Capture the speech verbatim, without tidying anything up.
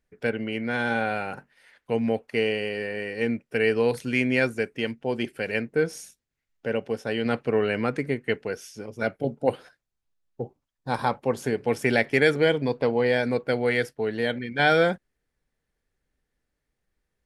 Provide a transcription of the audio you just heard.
termina como que entre dos líneas de tiempo diferentes, pero pues hay una problemática que pues, o sea, po- po- po- ajá, por si, por si la quieres ver, no te voy a, no te voy a spoilear ni nada.